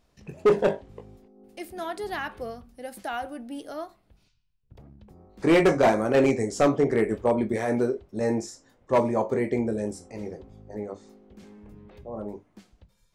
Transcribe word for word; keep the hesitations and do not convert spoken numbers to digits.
If not a rapper, Raftaar would be a creative guy, man. Anything, something creative. Probably behind the lens, probably operating the lens. Anything, any of. Know what I mean?